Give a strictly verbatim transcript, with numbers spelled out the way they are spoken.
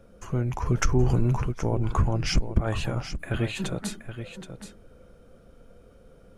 frühen Kulturen wurden Kornspeicher errichtet.